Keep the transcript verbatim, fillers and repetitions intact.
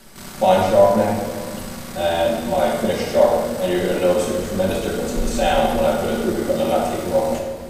fine sharpening and my finished sharpening. And you're going to notice a tremendous difference in the sound when I put it through because I'm not taking off